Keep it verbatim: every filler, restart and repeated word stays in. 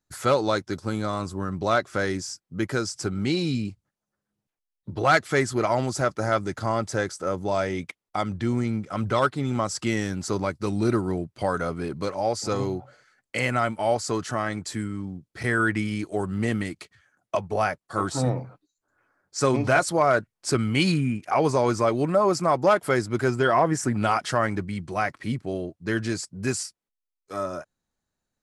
felt like the Klingons were in blackface, because to me, blackface would almost have to have the context of like, I'm doing, I'm darkening my skin. So like the literal part of it, but also, and I'm also trying to parody or mimic a black person. So mm-hmm. that's why, to me, I was always like, well, no, it's not blackface, because they're obviously not trying to be black people. They're just this uh,